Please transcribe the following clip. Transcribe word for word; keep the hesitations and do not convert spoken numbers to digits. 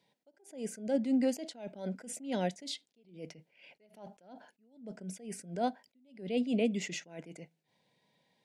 Vaka sayısında dün göze çarpan kısmi artış geriledi. Vefatta yoğun bakım sayısında düne göre yine düşüş var dedi.